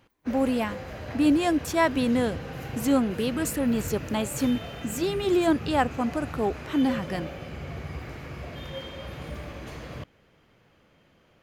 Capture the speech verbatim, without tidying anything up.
बरिया! बेनि ओंथिया बेनो जों बे बोसोरनि जोबनायसिम जि मिलियन इयारफ'नफोरखौ फान्नो हागोन।